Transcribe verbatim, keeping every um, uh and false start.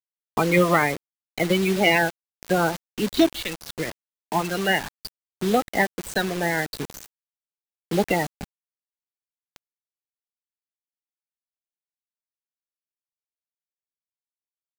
on your right, and then you have the Egyptian script on the left. Look at the similarities. Look at them.